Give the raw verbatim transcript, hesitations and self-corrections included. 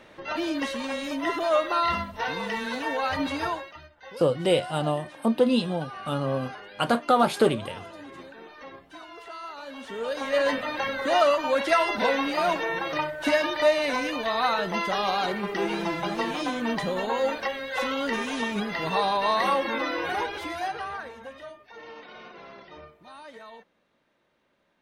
そうで、あの本当にもうあのアタッカーは一人みたいな。